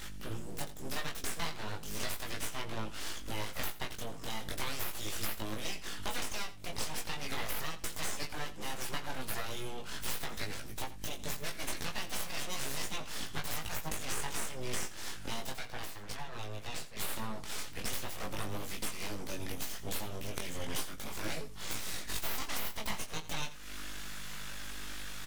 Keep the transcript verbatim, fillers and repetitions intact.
doktrynapismego, historycznego aspektu gdańskiej historii, a właśnie książka Negrosa też jako różnego rodzaju wystąpienia. To jest niezwykle ciekawe i też wyjaśnię, że zresztą ma to zakres znacznie szerszy niż do tej pory sądzone, nie też są Krzysztof Abramowicz i Jan Deniec Muzeum drugiej wojny światowej.